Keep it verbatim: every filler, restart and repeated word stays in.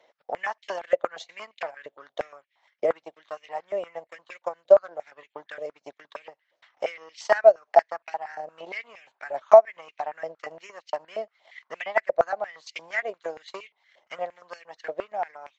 un acto de reconocimiento al agricultor y al viticultor del año y un encuentro con todos los agricultores y viticultores. El sábado, cata para millennials, para jóvenes y para no entendidos también, de manera que podamos enseñar e introducir en el mundo de nuestros vinos a los